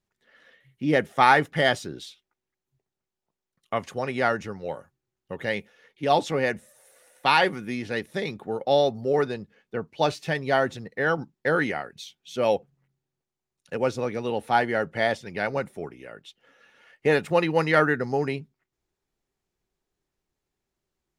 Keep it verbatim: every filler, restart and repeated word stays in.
He had five passes of twenty yards or more. Okay. He also had five of these, I think, were all more than they're plus ten yards in air, air yards. So it wasn't like a little five yard pass and the guy went forty yards. He had a twenty-one yarder to Mooney.